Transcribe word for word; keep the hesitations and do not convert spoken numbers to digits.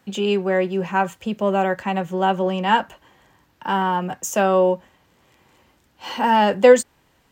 where you have people that are kind of leveling up. Um, so uh, there's